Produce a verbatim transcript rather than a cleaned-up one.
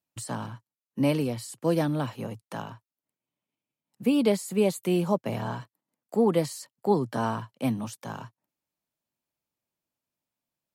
saa, neljäs pojan lahjoittaa. Viides viestii hopeaa, kuudes kultaa ennustaa.